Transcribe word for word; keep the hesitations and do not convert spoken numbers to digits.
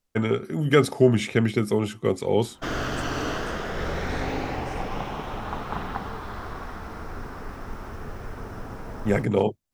Eine, irgendwie ganz komisch, ich kenne mich da jetzt auch nicht so ganz aus. Ja, genau.